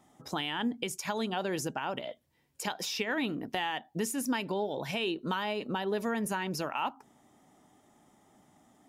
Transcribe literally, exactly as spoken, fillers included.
plan is telling others about it, Tell, sharing that this is my goal. Hey, my, my liver enzymes are up.